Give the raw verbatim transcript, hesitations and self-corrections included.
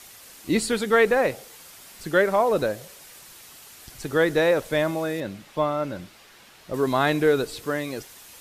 Easter's a great day. It's a great holiday. It's a great day of family and fun and a reminder that spring is